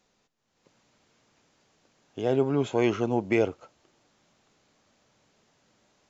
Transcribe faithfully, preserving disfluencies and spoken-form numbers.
я люблю свою жену берг